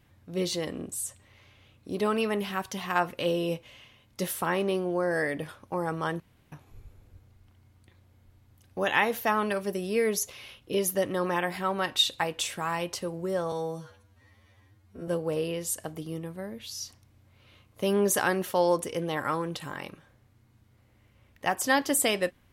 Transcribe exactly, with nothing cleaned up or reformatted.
visions. You don't even have to have a defining word or a mantra. What I've found over the years is that no matter how much I try to will the ways of the universe, things unfold in their own time. That's not to say that